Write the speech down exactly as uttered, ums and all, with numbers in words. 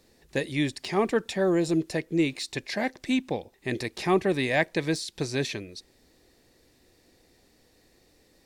that used counterterrorism techniques to track people and to counter the activists' positions.